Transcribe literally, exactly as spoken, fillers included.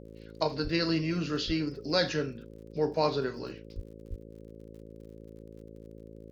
of the Daily News received "Legend" more positively.